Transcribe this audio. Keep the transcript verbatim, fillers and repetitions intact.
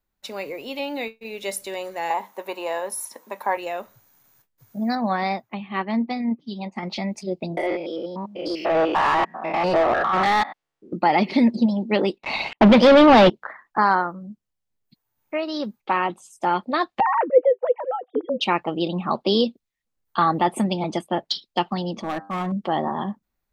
watching what you're eating, or are you just doing the, the videos, the cardio? You know what? I haven't been paying attention to things really bad on it, but I've been eating really, I've been eating like, um, pretty bad stuff. Not bad, but just like I'm not keeping track of eating healthy. Um, that's something I just uh, definitely need to work on, but, uh,